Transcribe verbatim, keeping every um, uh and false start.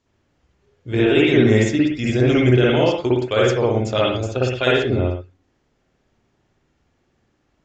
Wer regelmäßig die Sendung mit der Maus guckt, weiß, warum Zahnpasta Streifen hat.